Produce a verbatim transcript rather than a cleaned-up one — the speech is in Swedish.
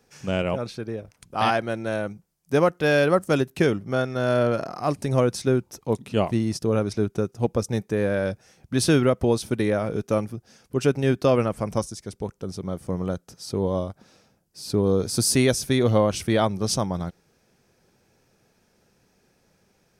Nej då. Kanske det. Nej, men eh, det har varit, det har varit väldigt kul. Men eh, allting har ett slut och ja. vi står här vid slutet. Hoppas ni inte eh, blir sura på oss för det. Utan fortsätt njuta av den här fantastiska sporten som är Formel ett. Så, så, så ses vi och hörs vi i andra sammanhang.